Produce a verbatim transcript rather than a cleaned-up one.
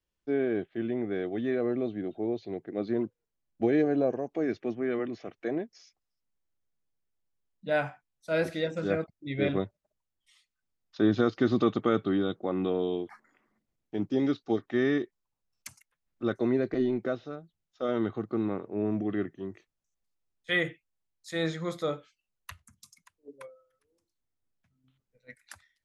ese feeling de voy a ir a ver los videojuegos, sino que más bien voy a ir a ver la ropa y después voy a ir a ver los sartenes. Ya, sabes que ya estás en Ya, otro sí nivel. fue. Sí, sabes que es otra etapa de tu vida cuando entiendes por qué la comida que hay en casa sabe mejor con una- un Burger King. Sí, sí, es justo.